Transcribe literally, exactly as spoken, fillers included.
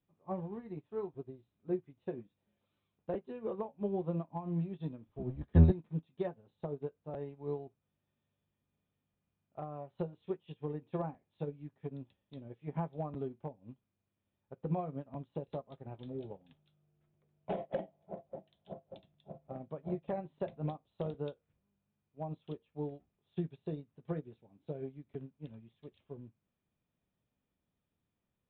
I'm really thrilled with these Loopy twos. They do a lot more than I'm using them for. You can link them together so that they will, uh, so the switches will interact. So you can, you know, if you have one loop on, at the moment I'm set up, I can have them all on. Uh, but you can set them up so that one switch will supersede the previous one. So you can, you know, you switch from